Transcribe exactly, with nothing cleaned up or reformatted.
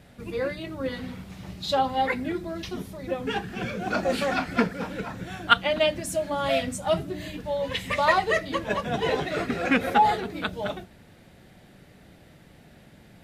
Varian Wrynn shall have a new birth of freedom, and that this alliance of the people, by the people, for the people,